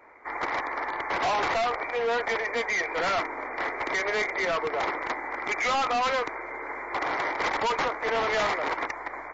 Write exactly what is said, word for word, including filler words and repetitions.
Altı düşünüyor denizde değildir ha. Gemine gidiyor burada. Uçağa da alıp boşluk sinema yanına.